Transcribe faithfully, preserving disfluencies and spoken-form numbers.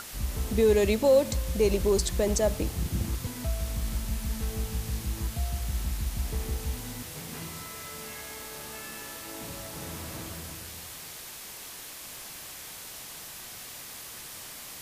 Bureau report, daily post Punjabi.